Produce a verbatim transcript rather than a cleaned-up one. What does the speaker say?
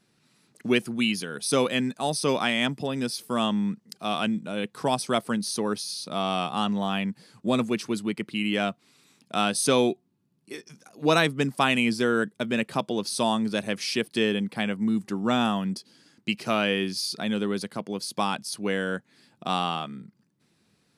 with Weezer. So, and also I am pulling this from uh, a, a cross-reference source uh, online, one of which was Wikipedia. Uh, so it, what I've been finding is there have been a couple of songs that have shifted and kind of moved around, because I know there was a couple of spots where um,